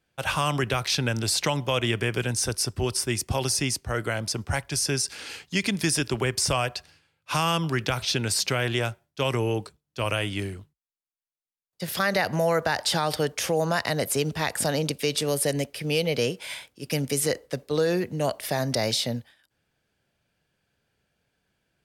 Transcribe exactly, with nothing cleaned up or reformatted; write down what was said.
harm reduction and the strong body of evidence that supports these policies, programs and practices, you can visit the website harm reduction australia dot org dot a u. To find out more about childhood trauma and its impacts on individuals and the community, you can visit the Blue Knot Foundation.